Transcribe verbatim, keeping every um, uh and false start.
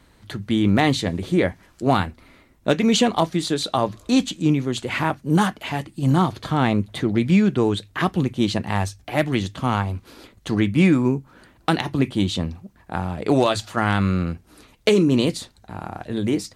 to be mentioned here. One, admission officers of each university have not had enough time to review those applications as average time to review an application. Uh, it was from eight minutes uh, at least